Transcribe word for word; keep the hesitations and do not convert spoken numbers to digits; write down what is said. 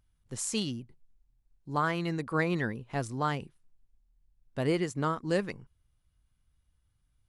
The seed, lying in the granary, has life, but it is not living.